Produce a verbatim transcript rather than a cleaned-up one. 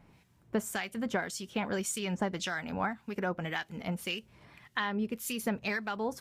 the sides of the jar, so you can't really see inside the jar anymore. We could open it up and, and see. Um, you could see some air bubbles